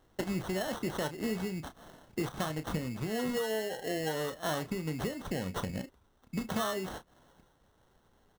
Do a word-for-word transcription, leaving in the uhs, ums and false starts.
If you should ask yourself, isn't this climate change real, or are humans influencing it? Because